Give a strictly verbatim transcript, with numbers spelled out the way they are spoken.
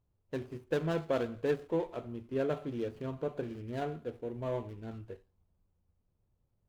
El sistema de parentesco admitía la filiación patrilineal de forma dominante.